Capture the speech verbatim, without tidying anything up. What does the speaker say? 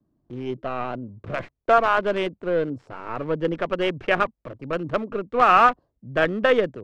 एतान् भ्रष्टराजनेतॄन् सार्वजनिकपदेभ्यः प्रतिबन्धं कृत्वा दण्डयतु।